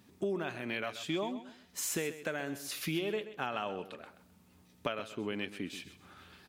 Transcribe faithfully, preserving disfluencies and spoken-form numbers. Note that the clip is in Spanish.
una generación se transfiere a la otra para su beneficio.